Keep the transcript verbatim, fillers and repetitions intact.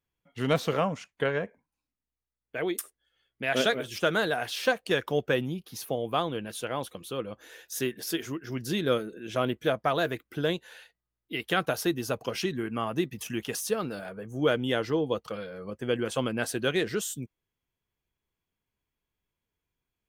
Je veux une assurance, je suis correct. Ben oui. Mais à chaque, ouais, ouais. justement, là, à chaque compagnie qui se font vendre une assurance comme ça, là, c'est, c'est, je, je vous le dis, là, j'en ai parlé avec plein. Et quand tu essaies de les approcher, de leur demander, puis tu le questionnes, avez-vous mis à jour votre, votre évaluation menace et de risque? Juste une